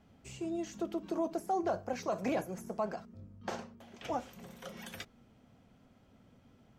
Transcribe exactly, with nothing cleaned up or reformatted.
Ощущение, что тут рота солдат прошла в грязных сапогах. О.